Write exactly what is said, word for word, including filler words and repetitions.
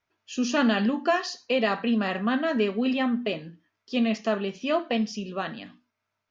Susanna Lucas era prima hermana de William Penn, quien estableció Pensilvania.